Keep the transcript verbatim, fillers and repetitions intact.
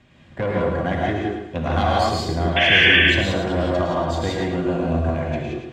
Governor connect you in the House, if you're not sure, Senator Tom State, we're going to connect you.